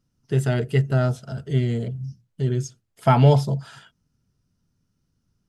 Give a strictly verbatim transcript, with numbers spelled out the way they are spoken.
de saber que estás, eh, eres famoso.